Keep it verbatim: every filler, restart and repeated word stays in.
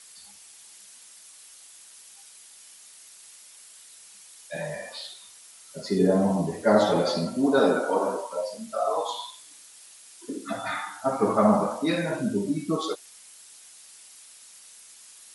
Eso. Así le damos un descanso a la cintura del poder de estar sentados. Aflojamos las piernas un poquito.